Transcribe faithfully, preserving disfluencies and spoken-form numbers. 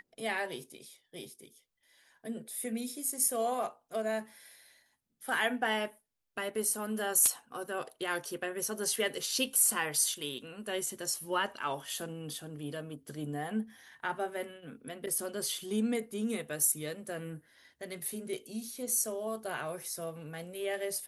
Ja, richtig, richtig. Und für mich ist es so, oder vor allem bei, bei besonders, oder ja, okay, bei besonders schweren Schicksalsschlägen, da ist ja das Wort auch schon, schon wieder mit drinnen. Aber wenn, wenn besonders schlimme Dinge passieren, dann, dann empfinde ich es so, oder auch so mein näheres